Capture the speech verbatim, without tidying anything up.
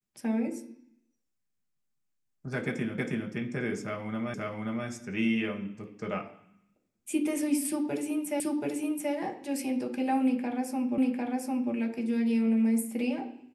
¿sabes? O sea, que a ti no, que a ti no te interesa una, ma- una maestría, un doctorado. Si te soy súper sincera, súper sincera, yo siento que la única razón, por, única razón por la que yo haría una maestría